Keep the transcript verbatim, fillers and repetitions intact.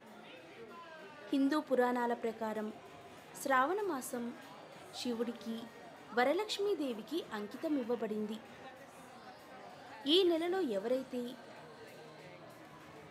హిందూ పురాణాల ప్రకారం శ్రావణ మాసం శివుడికి వరలక్ష్మీదేవికి అంకితం ఇవ్వబడింది. ఈ నెలలో ఎవరైతే